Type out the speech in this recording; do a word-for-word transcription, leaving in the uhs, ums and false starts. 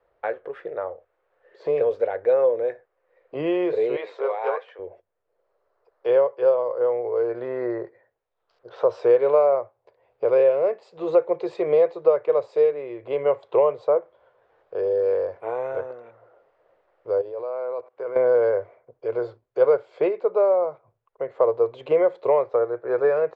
pro final. Sim. Tem uns dragão, né? Isso, Três, isso. Eu acho. É, é, é um, ele... Essa série, ela, ela é antes dos acontecimentos daquela série Game of Thrones, sabe? É, ah. Daí ela, ela, ela, é, ela, ela é feita da... Como é que fala? Da, de Game of Thrones, tá? Ela, ela é antes